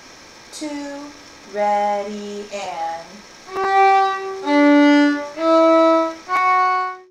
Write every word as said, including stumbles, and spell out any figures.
two, ready, and